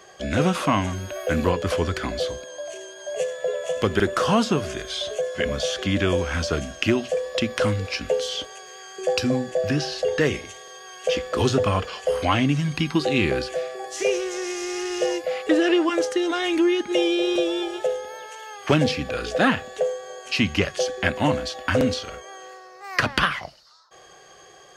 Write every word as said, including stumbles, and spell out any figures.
never found and brought before the council. But because of this, the mosquito has a guilty conscience. To this day, she goes about whining in people's ears. Is everyone still angry at me? When she does that, she gets an honest answer. Kapow!